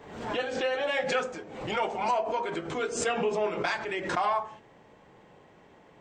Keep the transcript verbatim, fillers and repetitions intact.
You understand? It ain't just, to, you know, for motherfuckers to put symbols on the back of their car